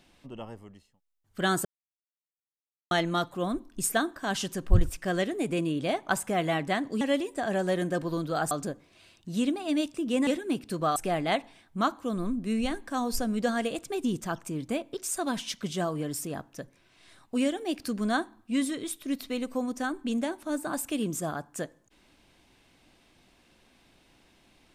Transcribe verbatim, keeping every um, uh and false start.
Fransa Macron, İslam karşıtı politikaları nedeniyle askerlerden uyarı da aralarında bulunduğu aldı. yirmi emekli general mektubu askerler, Macron'un büyüyen kaosa müdahale etmediği takdirde iç savaş çıkacağı uyarısı yaptı. Uyarı mektubuna yüzü üst rütbeli komutan binden fazla asker imza attı.